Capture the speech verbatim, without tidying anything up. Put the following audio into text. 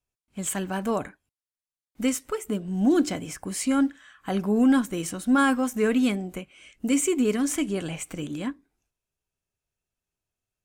El Salvador. Después de mucha discusión, algunos de esos magos de Oriente decidieron seguir la estrella.